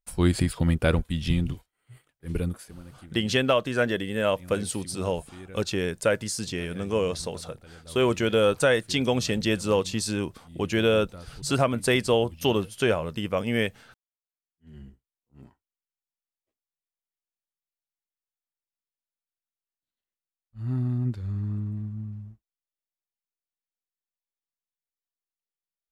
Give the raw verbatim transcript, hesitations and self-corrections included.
foi, vocês comentaram pedindo. Lembrando que semana que vem领先到第三节领先到分数之后，而且在第四节有能够有守成，所以我觉得在进攻衔接之后，其实我觉得是他们这一周做的最好的地方，因为嗯嗯，嗯的。